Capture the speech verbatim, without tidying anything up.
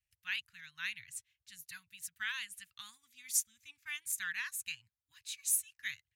Fight clear aligners. Just don't be surprised if all of your sleuthing friends start asking, what's your secret?